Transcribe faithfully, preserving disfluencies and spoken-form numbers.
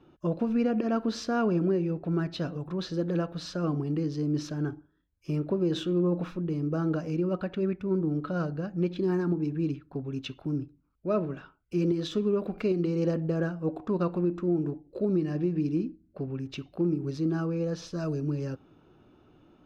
Okuviira ddala ku ssaawa emu ey'okumakya okutuusiza ddala ku ssaawa mwenda ez'emisana, enkuba esuubirwa okufudda embanga eri wakati w'ebitundu nkaaga ne kinaana mu bibiri ku buli kikumi. Wabula eno esuubirwa okukendeerera ddala okutuuka ku bitundu kkumi na bibiri ku buli kikumi we zinaaweera ssaawa emu eya